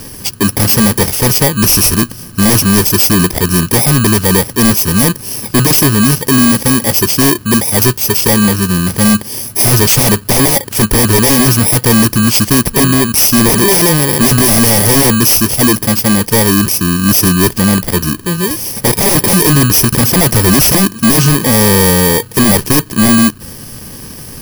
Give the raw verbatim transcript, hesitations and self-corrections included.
الكونسوماتور خاصة نيسيسري لازم ياسوسيو البرودوي نتاعهم بلي فالور ايموسيونيل و سوفونير اللي يكون اسوسيو بالحاجات السوسيال موجودين، مثلا حاجة سعر الطالع في البريد هذا لازم حتى البوبليسيتي تكون سيلابي يدل عليها هذا باش يخلي الكونسوماتور يمشي يشري ديريكتومون البرودوي. وقال كل اللي باش الكونسوماتور يشري لازم الماركات